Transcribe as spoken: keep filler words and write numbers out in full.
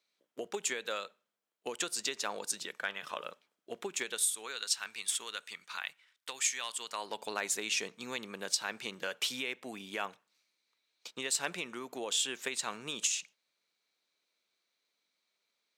我不觉得，我就直接讲我自己的概念好了。我不觉得所有的产品、所有的品牌都需要做到 localization， 因为你们的产品的 T A 不一样。你的产品如果是非常 niche，